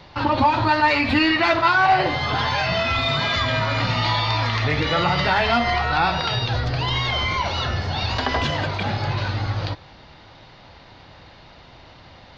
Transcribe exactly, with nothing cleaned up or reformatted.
พร้อมๆกันเลยอีกทีได้ไหมนี่คือกำลังใจครับนะ